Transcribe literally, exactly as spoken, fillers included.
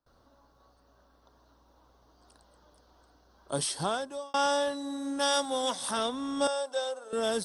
أشهد أن محمد رسول